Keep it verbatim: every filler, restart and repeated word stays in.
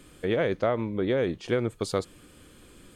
Я и там, я и членов пососал.